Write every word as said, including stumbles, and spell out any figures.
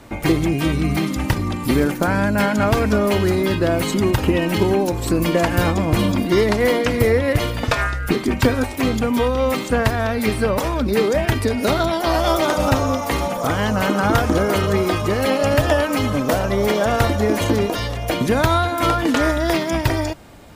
You will find another way that you can go ups and down. Yeah, yeah. If you trust in the Most High, it's the only way to go. Find another region, the valley of the sea.